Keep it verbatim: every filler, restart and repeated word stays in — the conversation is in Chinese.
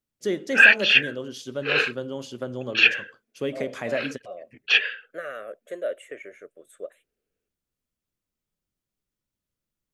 这这三个景点都是十分钟、十分钟、十分钟的路程，所以可以排在一整天。那真的确实是不错。